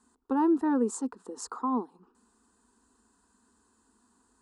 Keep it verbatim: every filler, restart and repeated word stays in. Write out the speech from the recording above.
But I'm fairly sick of this crawling.